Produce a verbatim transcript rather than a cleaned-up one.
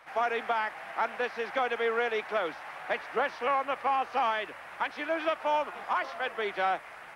Fighting back, and this is going to be really close. It's Dressler on the far side, and she loses the form. Ashford beat her.